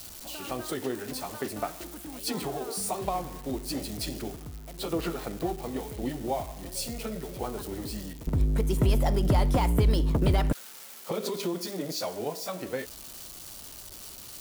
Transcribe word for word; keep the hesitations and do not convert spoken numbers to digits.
史上最贵人墙背景板，进球后桑巴舞步尽情庆祝，这都是很多朋友独一无二与青春有关的足球记忆。和足球精灵小罗相比背，